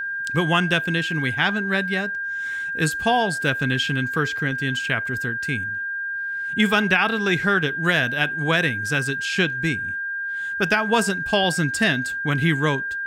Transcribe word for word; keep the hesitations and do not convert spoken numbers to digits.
But one definition we haven't read yet is Paul's definition in First Corinthians chapter thirteen. You've undoubtedly heard it read at weddings as it should be. But that wasn't Paul's intent when he wrote